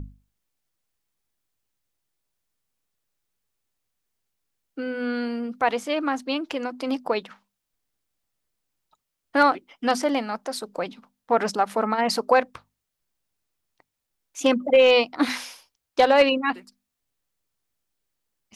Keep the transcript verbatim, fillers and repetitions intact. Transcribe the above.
Mm, parece más bien que no tiene cuello. No, no se le nota su cuello por la forma de su cuerpo. Siempre, ya lo adivinas.